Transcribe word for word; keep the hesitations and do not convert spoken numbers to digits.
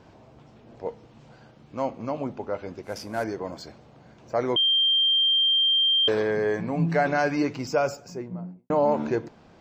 po, no, no muy poca gente, casi nadie conoce. Es algo que eh, nunca nadie quizás se imaginó que